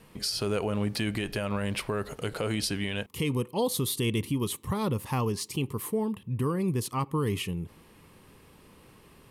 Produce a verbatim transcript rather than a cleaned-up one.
so that when we do get downrange, we're a cohesive unit. Kaywood also stated he was proud of how his team performed during this operation.